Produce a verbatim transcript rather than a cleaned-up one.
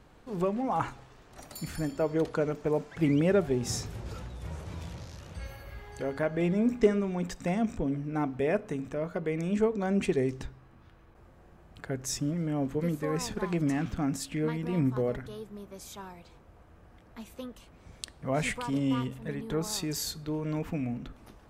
Vamos lá. Enfrentar o Velkhana pela primeira vez. Eu acabei nem tendo muito tempo na beta, então eu acabei nem jogando direito. Cutscene, meu avô me deu esse fragmento antes de eu ir embora. Eu acho que ele trouxe isso do Novo Mundo.